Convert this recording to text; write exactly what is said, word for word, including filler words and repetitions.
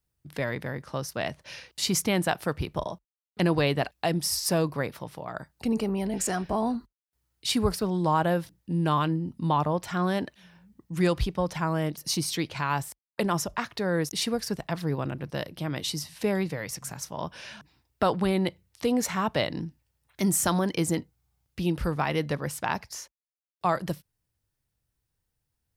very, very close with. She stands up for people in a way that I'm so grateful for. Can you give me an example? She works with a lot of non-model talent, real people talent. She street casts and also actors. She works with everyone under the gamut. She's very, very successful. But when things happen and someone isn't being provided the respect, or the